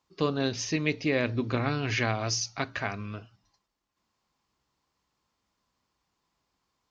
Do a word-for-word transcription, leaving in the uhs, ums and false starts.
È sepolto nel Cimetière du Grand Jas a Cannes.